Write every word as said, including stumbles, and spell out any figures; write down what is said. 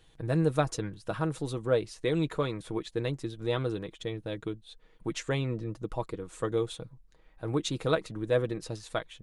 And then the vatams, the handfuls of reis, the only coins for which the natives of the Amazon exchanged their goods, which rained into the pocket of Fragoso, and which he collected with evident satisfaction.